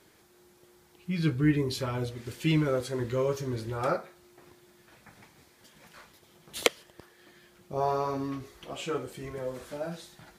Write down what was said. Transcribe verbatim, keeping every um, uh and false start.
He's a breeding size, but the female that's going to go with him is not. Um, I'll show the female real fast.